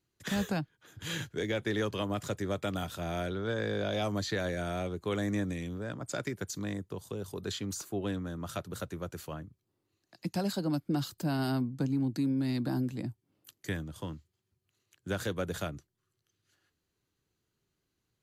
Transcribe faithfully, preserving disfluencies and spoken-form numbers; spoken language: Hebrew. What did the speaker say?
והגעתי להיות רמת חטיבת הנחל, והיה מה שהיה, וכל העניינים, ומצאתי את עצמי תוך חודשים ספורים מח"ט בחטיבת אפרים. הייתה לך גם אתנחתה בלימודים באנגליה. כן, נכון. זה אחרי בד אחד.